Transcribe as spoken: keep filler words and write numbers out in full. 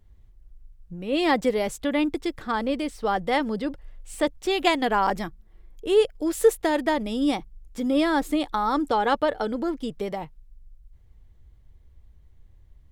में अज्ज रैस्टोरैंट च खाने दे सोआदै मूजब सच्चें गै नराज आं। एह् उस स्तर दा नेईं ऐ जनेहा असें आम तौरा पर अनुभव कीते दा ऐ।